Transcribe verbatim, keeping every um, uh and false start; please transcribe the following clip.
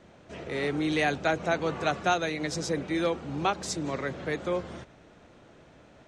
Eh, mi lealtad está contrastada y en ese sentido máximo respeto